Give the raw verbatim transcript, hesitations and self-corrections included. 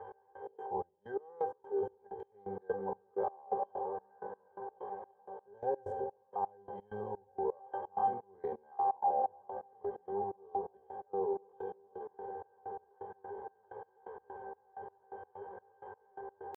For yours is the kingdom of God. Blessed are you who are hungry now, for you will be filled.